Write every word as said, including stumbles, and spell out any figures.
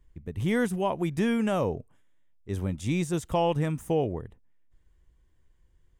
But here's what we do know, is when Jesus called him forward,